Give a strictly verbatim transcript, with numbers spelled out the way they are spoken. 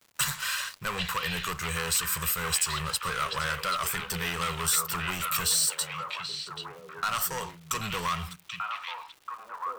no one put in a good rehearsal for the first team, let's put it that way. I, don't, I think Danilo was the weakest, and I thought Gundogan